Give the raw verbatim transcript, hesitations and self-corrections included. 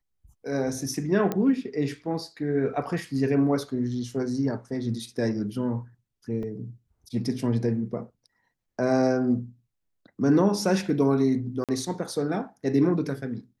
Euh, c'est c'est bien rouge et je pense que après je te dirais moi ce que j'ai choisi. Après j'ai discuté avec d'autres gens. Après j'ai peut-être changé d'avis ou pas. Euh, Maintenant sache que dans les dans les cent personnes là il y a des membres de ta famille.